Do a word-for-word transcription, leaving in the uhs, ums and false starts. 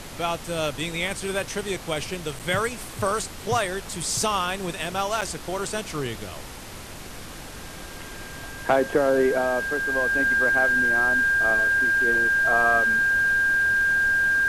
About uh, being the answer to that trivia question, the very first player to sign with M L S a quarter century ago. Hi, Charlie. Uh, first of all, thank you for having me on. Uh, appreciate it. Um,